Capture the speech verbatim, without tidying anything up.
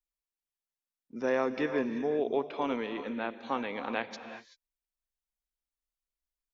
They are given more autonomy in their planning and execution.